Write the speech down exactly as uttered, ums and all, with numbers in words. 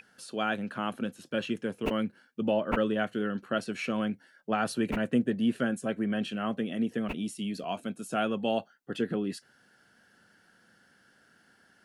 swag and confidence, especially if they're throwing the ball early after their impressive showing last week. And I think the defense, like we mentioned, I don't think anything on E C U's offensive side of the ball, particularly